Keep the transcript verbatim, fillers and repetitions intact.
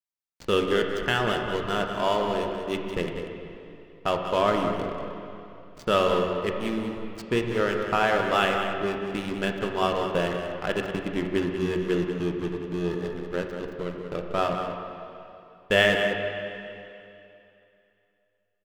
So your talent will not always dictate how far you go. So if you spend your entire life with the mental model that I just need to be really good, really good, really good, and the rest will sort itself out, that